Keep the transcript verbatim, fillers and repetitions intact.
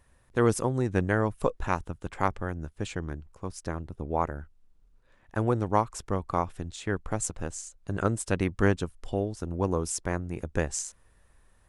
There was only the narrow footpath of the trapper and the fisherman close down to the water, and when the rocks broke off in sheer precipice, an unsteady bridge of poles and willows spanned the abyss.